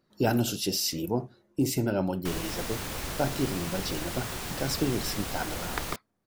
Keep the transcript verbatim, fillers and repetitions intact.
L'anno successivo, insieme alla moglie Elizabeth, partì a Genova per trasferirsi in Canada.